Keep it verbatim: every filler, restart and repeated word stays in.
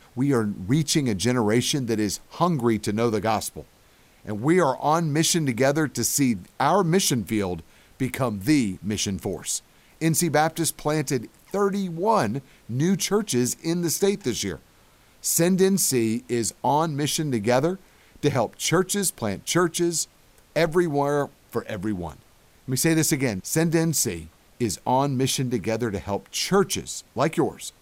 We are reaching a generation that is hungry to know the gospel. And we are on mission together to see our mission field become the mission force. N C Baptist planted thirty-one new churches in the state this year. Send N C is on mission together to help churches plant churches everywhere for everyone. Let me say this again. Send N C is on mission together to help churches like yours